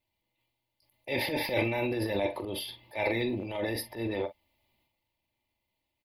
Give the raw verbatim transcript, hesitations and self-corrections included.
F. Fernández de la Cruz, carril noreste de